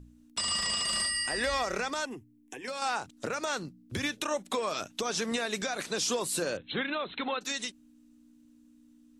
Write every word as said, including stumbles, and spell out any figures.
Алло, Роман! Алло, Роман, бери трубку! Тоже мне олигарх нашелся. Жириновскому ответить.